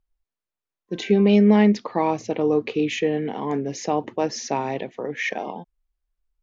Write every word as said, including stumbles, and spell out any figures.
The two main lines cross at a location on the southwest side of Rochelle.